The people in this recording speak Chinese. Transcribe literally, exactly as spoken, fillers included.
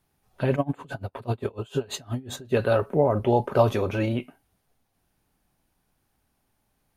该庄出产的葡萄酒是享誉世界的波尔多葡萄酒之一。